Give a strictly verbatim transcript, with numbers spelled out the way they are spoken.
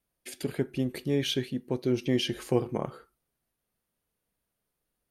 w trochę piękniejszych i potężniejszych formach.